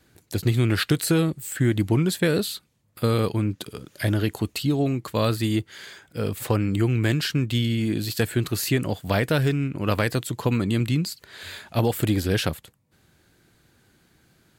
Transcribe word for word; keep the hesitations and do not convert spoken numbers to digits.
das nicht nur eine Stütze für die Bundeswehr ist äh, und eine Rekrutierung quasi äh, von jungen Menschen, die sich dafür interessieren, auch weiterhin oder weiterzukommen in ihrem Dienst, aber auch für die Gesellschaft.